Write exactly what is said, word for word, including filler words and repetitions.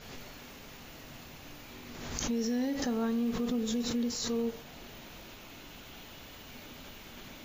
Из-за этого они будут жить в лесу.